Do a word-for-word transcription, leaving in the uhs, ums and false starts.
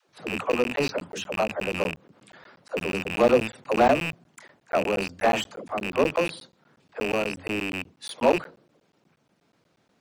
something called a Pesach, or Shabbat HaGadol. So there was the blood of the lamb that was dashed upon the doorposts. There was the smoke